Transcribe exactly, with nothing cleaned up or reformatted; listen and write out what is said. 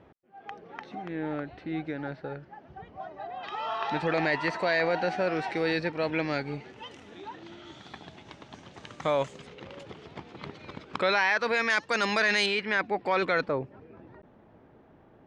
ठीक है ना सर, मैं थोड़ा मैचेस को आया हुआ था सर, उसकी वजह से प्रॉब्लम आ गई। हाँ कल आया तो भैया मैं आपका नंबर है ना, ये मैं आपको कॉल करता हूँ।